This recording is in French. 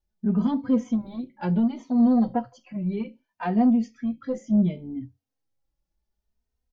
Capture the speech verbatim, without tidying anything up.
Le Grand Pressigny a donné son nom en particulier à l'industrie pressinienne.